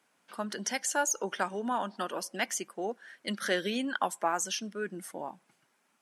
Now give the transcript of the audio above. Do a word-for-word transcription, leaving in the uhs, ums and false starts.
Kommt in Texas, Oklahoma und Nordost-Mexiko in Prairien auf basischen Böden vor.